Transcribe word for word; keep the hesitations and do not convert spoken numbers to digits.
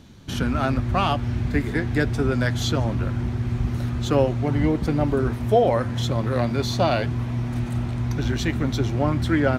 On the prop to get to the next cylinder. So when we go to number four cylinder on this side, because your sequence is one, three on